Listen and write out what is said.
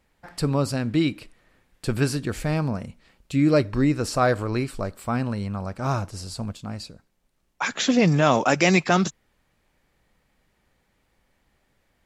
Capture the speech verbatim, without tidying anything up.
to Mozambique to visit your family, do you like breathe a sigh of relief? Like finally, you know, like, ah, this is so much nicer. Actually, no. Again, it comes